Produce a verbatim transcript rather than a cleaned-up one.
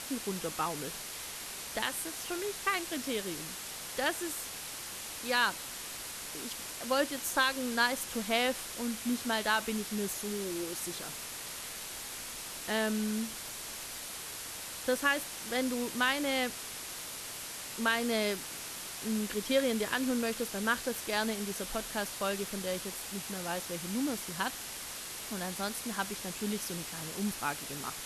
Ästen runterbaumelt. Das ist für mich kein Kriterium. Das ist, ja, ich wollte jetzt sagen, nice to have und nicht mal da bin ich mir so sicher. Ähm, das heißt, wenn du meine, meine Kriterien dir anhören möchtest, dann mach das gerne in dieser Podcast-Folge, von der ich jetzt nicht mehr weiß, welche Nummer sie hat. Und ansonsten habe ich natürlich so eine kleine Umfrage gemacht.